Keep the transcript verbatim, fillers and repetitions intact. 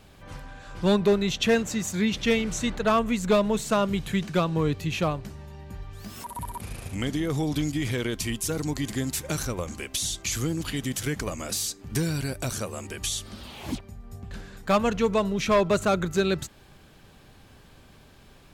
ლონდონის ჩელსის რის ჯეიმსი ტრავმის გამო სამი თვით გამოეთიშა. Media Holding-ი ჰერეთი წარმოგიდგენთ ახალ ამბებს. ჩვენ ვყიდით რეკლამას და არა ახალ ამბებს. გამარჯობა მუშაობას აგრძელებს